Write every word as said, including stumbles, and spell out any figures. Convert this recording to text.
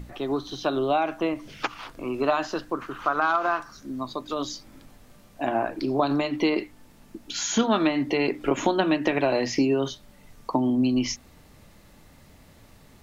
Qué gusto saludarte. Eh, gracias por tus palabras. Nosotros uh, igualmente sumamente, profundamente agradecidos con Ministerio